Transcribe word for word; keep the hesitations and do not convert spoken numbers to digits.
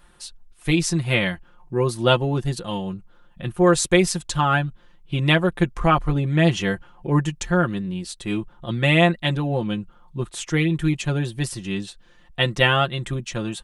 face and hair rose level with his own, and for a space of time he never could properly measure or determine these two. A man and a woman looked straight into each other's visages and down into each other's